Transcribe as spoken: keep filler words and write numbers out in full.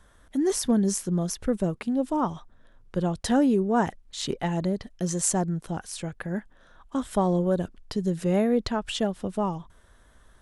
And this one is the most provoking of all. But I'll tell you what," she added, as a sudden thought struck her, "I'll follow it up to the very top shelf of all.